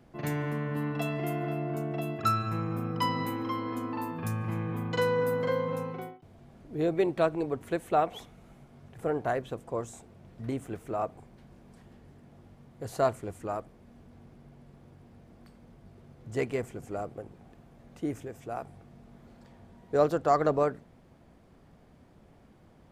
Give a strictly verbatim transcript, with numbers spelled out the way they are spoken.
We have been talking about flip flops, different types of course, D flip flop, S R flip flop, J K flip flop and T flip flop. We also talked about